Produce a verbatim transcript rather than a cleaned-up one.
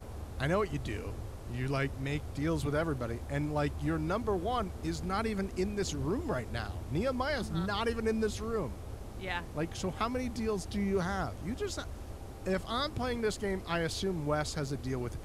I know what you do. You, like, make deals with everybody. And, like, your number one is not even in this room right now. Nehemiah's uh-huh. not even in this room. Yeah. Like, so how many deals do you have? You just... If I'm playing this game, I assume Wes has a deal with